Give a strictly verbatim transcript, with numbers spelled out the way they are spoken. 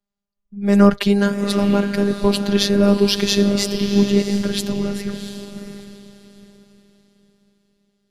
Menorquina es la marca de postres helados que se distribuye en restauración.